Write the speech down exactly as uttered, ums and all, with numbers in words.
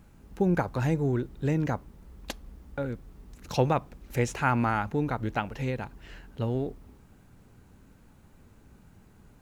ผู้กำกับก็ให้กูเล่นกับเออเขาแบบเฟซไทม์มาผู้กำกับอยู่ต่างประเทศอ่ะแล้ว